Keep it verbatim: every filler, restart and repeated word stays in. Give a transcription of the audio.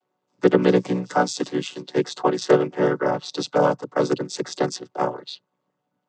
The Dominican Constitution takes twenty-seven paragraphs to spell out the president's extensive powers.